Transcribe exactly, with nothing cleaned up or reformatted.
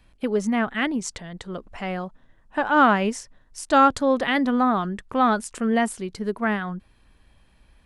It was now Annie's turn to look pale. Her eyes, startled and alarmed, glanced from Leslie to the ground.